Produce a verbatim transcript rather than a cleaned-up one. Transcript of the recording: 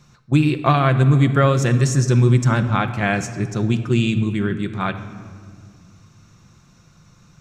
We are the Movie Bros, and this is the Movie Time Podcast. It's a weekly movie review pod.